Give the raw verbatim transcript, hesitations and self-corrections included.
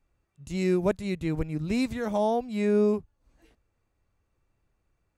Do you, what do you do? When you leave your home, you